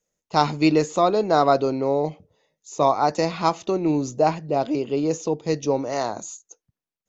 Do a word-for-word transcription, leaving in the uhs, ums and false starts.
تحویل سال نود و نه ساعت هفت و نوزده دقیقه صبح جمعه است.